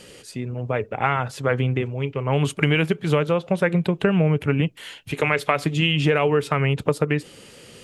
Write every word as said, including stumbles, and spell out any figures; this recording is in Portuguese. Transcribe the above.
se não vai dar, se vai vender muito ou não. Nos primeiros episódios elas conseguem ter o termômetro ali. Fica mais fácil de gerar o orçamento pra saber